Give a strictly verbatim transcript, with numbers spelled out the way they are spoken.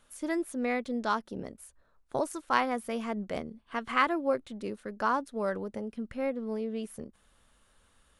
Hidden Samaritan documents, falsified as they had been, have had a work to do for God's word within comparatively recent